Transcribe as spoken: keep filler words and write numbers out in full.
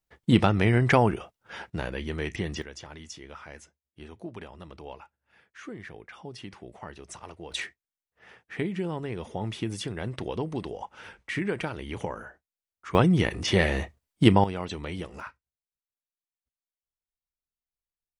一般没人招惹。奶奶因为惦记着家里几个孩子，也就顾不了那么多了，顺手抄起土块就砸了过去。谁知道那个黄皮子竟然躲都不躲，直着站了一会儿，转眼间一猫腰就没影了。